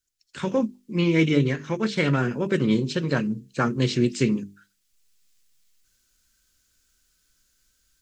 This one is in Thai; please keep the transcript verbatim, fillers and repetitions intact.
เขาก็มีไอเดียอย่างเงี้ยเขาก็แชร์มาว่าเป็นอย่างนี้เช่นกันจากในชีวิตจริง